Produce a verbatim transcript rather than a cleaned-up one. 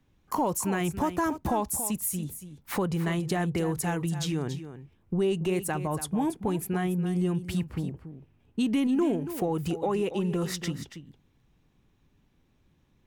Port na important port city for the Niger Delta region wey get about one point nine million people. E dey known for the oil industry.